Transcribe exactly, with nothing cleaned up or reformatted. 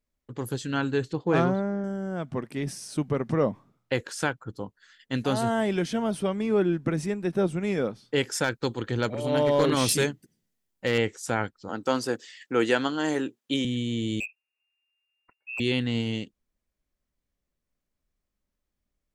profesional de estos juegos. Ah, porque es super pro. Exacto. Entonces, Ah, y lo llama su amigo el presidente de Estados Unidos. exacto, porque es la persona que Oh, shit. conoce. Exacto. Entonces, lo llaman a él y viene